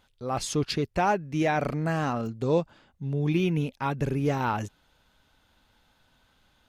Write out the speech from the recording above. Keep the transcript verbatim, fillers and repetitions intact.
la società di Arnaldo Mulini Adriati